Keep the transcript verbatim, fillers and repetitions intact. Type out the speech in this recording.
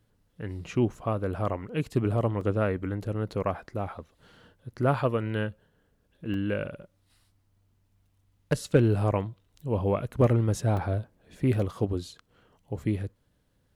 نشوف هذا الهرم. اكتب الهرم الغذائي بالإنترنت وراح تلاحظ تلاحظ أن أسفل الهرم وهو أكبر المساحة فيها الخبز وفيها